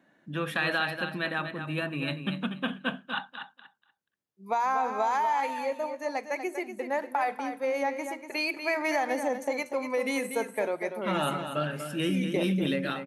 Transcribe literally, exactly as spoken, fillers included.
जो शायद आज तक मैंने आपको दिया नहीं है। वाह वाह, ये तो मुझे लगता है किसी डिनर पार्टी पे या किसी ट्रीट पे भी जाने से अच्छा कि तुम मेरी इज्जत करोगे थोड़ी सी। हाँ, बस यही यही मिलेगा।